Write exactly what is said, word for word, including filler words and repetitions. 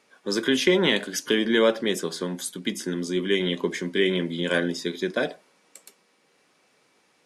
В заключение, как справедливо отметил в своем вступительном заявлении к общим прениям Генеральный секретарь,